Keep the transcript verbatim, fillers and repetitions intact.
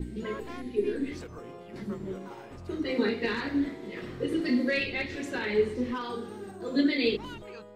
my computer. Something like that. This is a great exercise to help eliminate